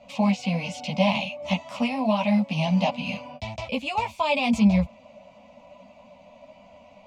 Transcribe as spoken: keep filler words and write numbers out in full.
four Series today at Clearwater B M W. If you are financing your